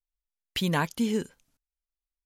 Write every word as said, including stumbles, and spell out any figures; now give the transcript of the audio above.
Pinagtighed.